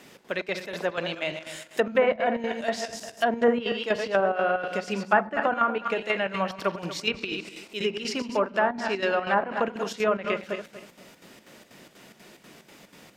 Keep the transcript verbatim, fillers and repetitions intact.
per aquest esdeveniment. També hem de dir que l'impacte econòmic que té en el nostre municipi i d'aquí la importància de donar repercussió en aquest fet